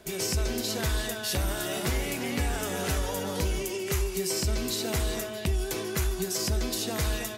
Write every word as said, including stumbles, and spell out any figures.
Your sunshine, shining down on me. Your sunshine, your sunshine.